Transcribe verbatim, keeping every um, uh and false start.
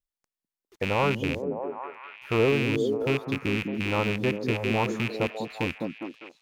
In our view, heroin was supposed to be the non-addictive washroom substitute.